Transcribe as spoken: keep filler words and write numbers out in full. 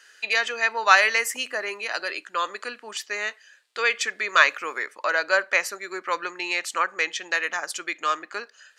Media जो है वो वायरलेस ही करेंगे। अगर इकोनॉमिकल पूछते हैं तो इट शुड बी माइक्रोवेव, और अगर पैसों की कोई प्रॉब्लम नहीं है, it's not mention that it has to be economical,